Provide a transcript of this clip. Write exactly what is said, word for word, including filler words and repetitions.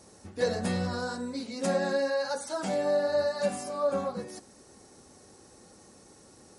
دل من میگیره از همه سراغت